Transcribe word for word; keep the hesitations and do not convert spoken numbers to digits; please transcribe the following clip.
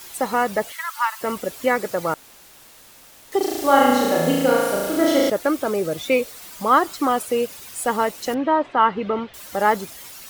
सः दक्षिणभारतं प्रत्यागतवान्। चत्वारिंशदधिकसप्तदशशतं तमे वर्षे मार्च् मासे सः चन्दा साहिबं पराजितवान्।